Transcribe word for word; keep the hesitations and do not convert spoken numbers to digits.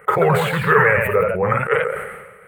Corn Superman for that one.